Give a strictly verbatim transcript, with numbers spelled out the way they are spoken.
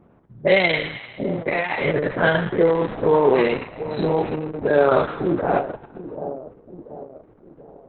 Then he sat in the sun-filled doorway, smoking the hookah.